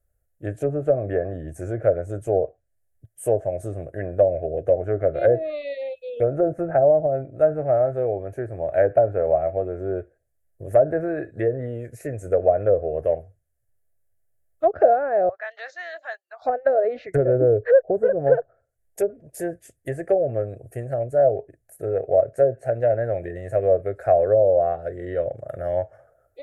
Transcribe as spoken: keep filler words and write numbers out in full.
也就是这样联谊，只是可能是做做从事什么运动活动，就可能哎、欸，可能认识台湾环认识环湾，所以我们去什么哎、欸、淡水玩，或者是反正就是联谊性质的玩乐活动。好可爱哦，感觉是很欢乐的一群人。对对对，或者什么，就就也是跟我们平常在呃玩在参加的那种联谊差不多，比如烤肉啊也有嘛，然后